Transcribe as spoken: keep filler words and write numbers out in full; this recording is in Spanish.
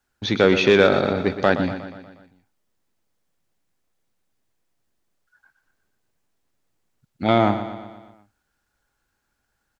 música villera de España. Ah,